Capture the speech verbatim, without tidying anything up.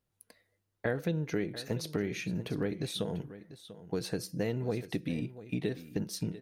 Ervin Drake's inspiration to write the song was his then wife-to-be, Edith Vincent